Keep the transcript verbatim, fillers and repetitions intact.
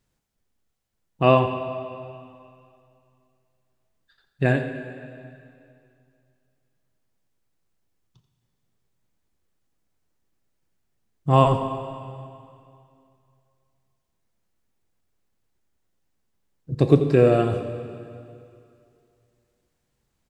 اه يعني اه انت كنت